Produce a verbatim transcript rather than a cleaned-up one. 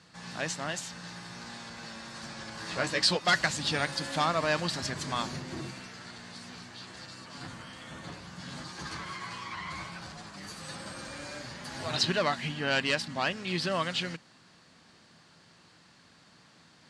Nice, nice. Ich weiß, Exo mag das nicht, hier lang zu fahren, aber er muss das jetzt mal. Boah, das wird aber hier, die ersten beiden, die sind aber ganz schön mit.